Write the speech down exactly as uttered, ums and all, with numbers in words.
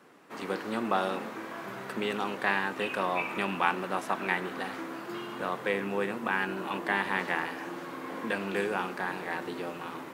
chỉ vật nhóm mà miền ông ca thế có nhóm bạn mà đào sập ngày như thế rồi bên môi nước bàn ông ca hai cả đừng lư ông ca cả thì giờ mà